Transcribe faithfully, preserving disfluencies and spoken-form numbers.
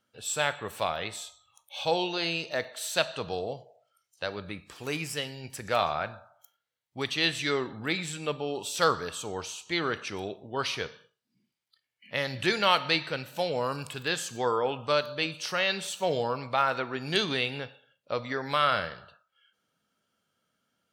sacrifice, wholly acceptable, that would be pleasing to God, which is your reasonable service or spiritual worship. And do not be conformed to this world, but be transformed by the renewing of your mind,